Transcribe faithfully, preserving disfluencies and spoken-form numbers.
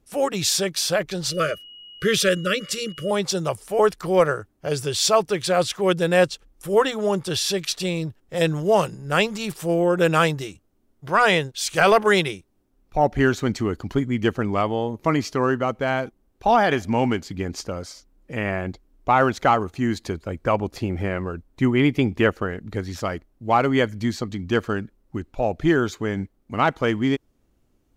forty-six seconds left. Pierce had nineteen points in the fourth quarter as the Celtics outscored the Nets forty-one to sixteen and won ninety-four to ninety. Brian Scalabrine. Paul Pierce went to a completely different level. Funny story about that. Paul had his moments against us, and Byron Scott refused to like double team him or do anything different because he's like, why do we have to do something different with Paul Pierce when when I played, we didn't